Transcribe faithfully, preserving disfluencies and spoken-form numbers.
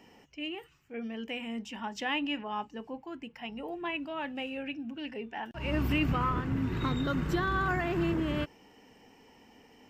ठीक है, फिर मिलते हैं जहाँ जाएंगे वो आप लोगों को दिखाएंगे। ओ माय गॉड, मैं इयररिंग भूल गई पहले। एवरीवन, हम लोग जा रहे हैं।